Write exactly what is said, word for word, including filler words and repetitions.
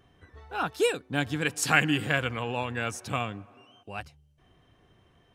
Oh, cute. Now give it a tiny head and a long-ass tongue. What?